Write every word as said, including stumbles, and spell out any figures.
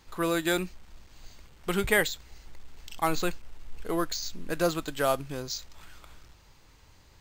really good. But who cares? Honestly, it works. It does what the job is.